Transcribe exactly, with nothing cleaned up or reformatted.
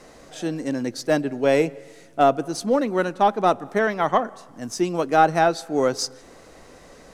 in an extended way. Uh, but this morning we're going to talk about preparing our heart and seeing what God has for us